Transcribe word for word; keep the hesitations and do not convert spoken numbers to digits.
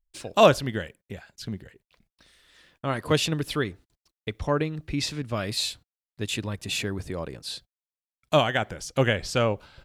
Oh, it's going to be great. Yeah, it's going to be great. All right, question number three. A parting piece of advice that you'd like to share with the audience. Oh, I got this. Okay, so